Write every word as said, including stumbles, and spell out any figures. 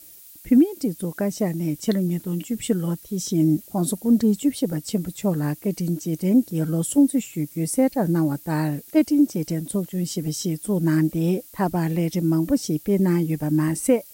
피미티 조가샤네 칠년동 줍실로 티신 황소군디 줍시바 첨부초라 개진지된 기로 송주슈규 세라나와달 개진지된 족준시비시 조난디 타발레르망부시 비나유바마세